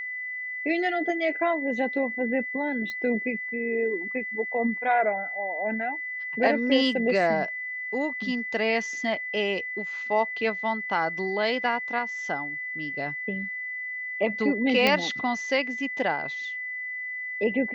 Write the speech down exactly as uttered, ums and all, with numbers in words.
Eu ainda não tenho a casa, já estou a fazer planos de o que é que, o que é que vou comprar ou, ou, ou não. Agora queria saber se. Amiga, o que interessa é o foco e a vontade, lei da atração, amiga. Sim. É porque, Tu imagina, queres, consegues e terás. é que eu